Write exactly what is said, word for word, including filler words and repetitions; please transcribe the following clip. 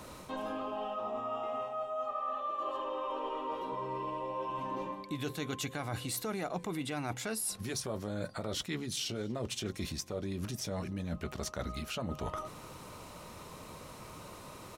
I do tego ciekawa historia opowiedziana przez Wiesławę Araszkiewicz, nauczycielkę historii w liceum imienia Piotra Skargi w Szamotułach.